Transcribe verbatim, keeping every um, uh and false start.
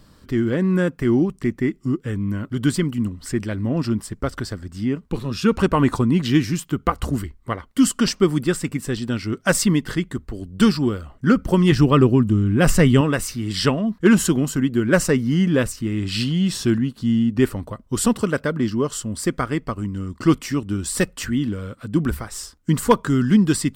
T E N, T O T T E N. Le deuxième du nom, c'est de l'allemand, je ne sais pas ce que ça veut dire. Pourtant, je prépare mes chroniques, j'ai juste pas trouvé. Voilà. Tout ce que je peux vous dire, c'est qu'il s'agit d'un jeu asymétrique pour deux joueurs. Le premier jouera le rôle de l'assaillant, l'assiégeant, et le second celui de l'assailli, l'assiégi, celui qui défend quoi. Au centre de la table, les joueurs sont séparés par une clôture de sept tuiles à double face. Une fois que l'une de ces